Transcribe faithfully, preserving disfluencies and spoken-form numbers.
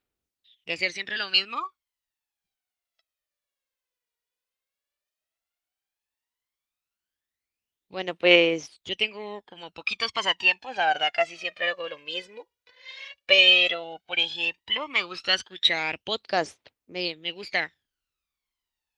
¿De hacer siempre lo mismo? Bueno, pues yo tengo como poquitos pasatiempos, la verdad casi siempre hago lo mismo, pero por ejemplo me gusta escuchar podcast, me, me gusta.